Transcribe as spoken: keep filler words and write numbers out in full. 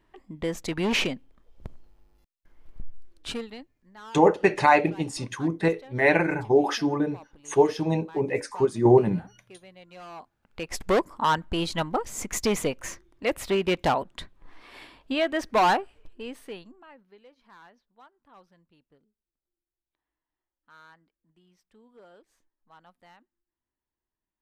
distribution. Dort betreiben Institute mehrerer Hochschulen Forschungen und Exkursionen. Given in your textbook on page number sixty-six. Let's read it out. Here this boy is saying my village has one thousand people. And these two girls, one of them